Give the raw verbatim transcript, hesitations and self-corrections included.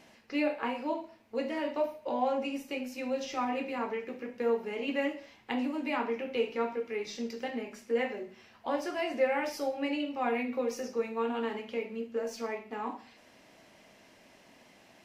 Clear? I hope with the help of all these things, you will surely be able to prepare very well and you will be able to take your preparation to the next level. Also guys, there are so many important courses going on on Unacademy Plus right now.